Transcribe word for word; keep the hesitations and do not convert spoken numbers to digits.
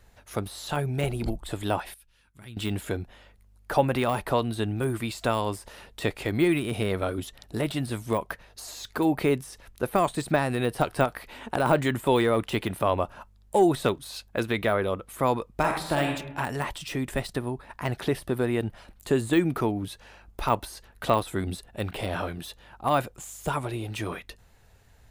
from so many walks of life, ranging from comedy icons and movie stars to community heroes, legends of rock, school kids, the fastest man in a tuk-tuk, and a one hundred four year old chicken farmer. All sorts has been going on, from backstage at Latitude Festival and Cliffs Pavilion to Zoom calls, pubs, classrooms and care homes. I've thoroughly enjoyed